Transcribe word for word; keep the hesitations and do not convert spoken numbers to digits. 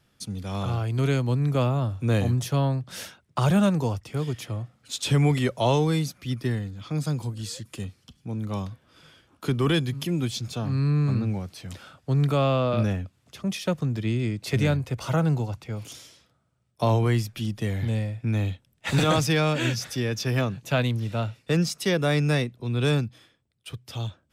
아, 이 노래 뭔가 네. 엄청 아련한 것 같아요, 그렇죠? 제목이 Always Be There, 항상 거기 있을게. 뭔가 그 노래 느낌도 진짜 음, 맞는 것 같아요. 뭔가 네. 청취자분들이 제리한테 네. 바라는 것 같아요. Always Be There. 네. 네. 안녕하세요, 엔시티의 재현, 잔입니다. 엔시티의 나잇나잇, 오늘은 좋다.